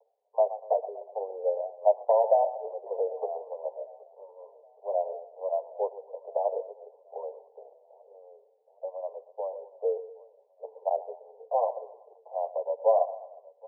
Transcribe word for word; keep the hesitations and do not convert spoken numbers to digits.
my psyche fully there. My fallback is to stay pushing from the head. When, I, when I'm fortunate, because I live in exploring space. And when I'm exploring space, it's not just, oh, I'm going to do this time, blah, blah, blah.